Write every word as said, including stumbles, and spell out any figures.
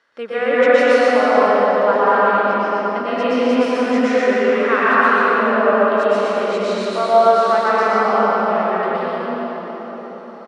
They very just saw black and they didn't contribute half to the world.